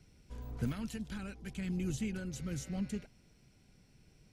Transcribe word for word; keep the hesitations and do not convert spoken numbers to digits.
The mountain parrot became New Zealand's most wanted